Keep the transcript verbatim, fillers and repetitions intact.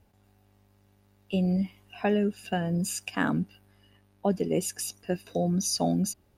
In Holofernes' camp, odalisques perform songs.